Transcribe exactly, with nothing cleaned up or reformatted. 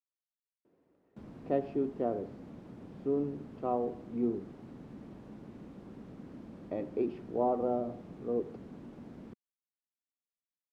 Cashew Terrace, Soo Chow View, and Edgewater Road.